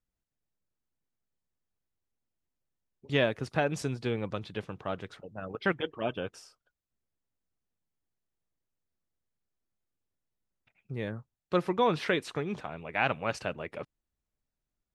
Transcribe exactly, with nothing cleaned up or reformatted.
Yeah, because Pattinson's doing a bunch of different projects right now, which are good projects. Yeah. But if we're going straight screen time, like Adam West had like a